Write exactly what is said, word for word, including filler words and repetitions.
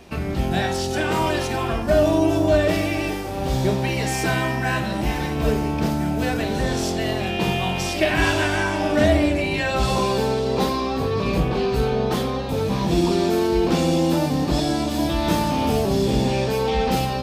That stone is gonna roll away. You'll be a songwriter anyway, and we'll be listening on Skyline Radio.